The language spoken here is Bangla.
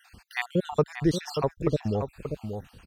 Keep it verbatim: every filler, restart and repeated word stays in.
আমাদের দেশে সবথেকে